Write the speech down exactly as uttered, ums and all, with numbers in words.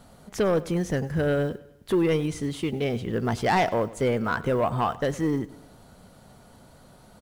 做精神科住院医师训练时阵嘛是爱学这嘛，对不哈？但是